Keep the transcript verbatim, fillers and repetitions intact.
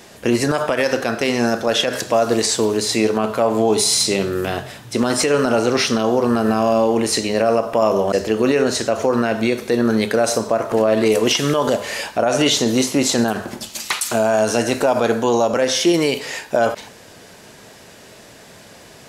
Приведена в порядок контейнерная площадка по адресу улицы Ермака, восемь. Демонтирована разрушенная урна на улице Генерала Павлова. Отрегулирован светофорный объект именно Некрасова парковая аллея. Очень много различных действительно за декабрь было обращений.